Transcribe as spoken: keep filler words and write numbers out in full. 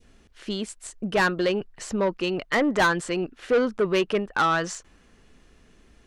Feasts, gambling, smoking, and dancing filled the vacant hours.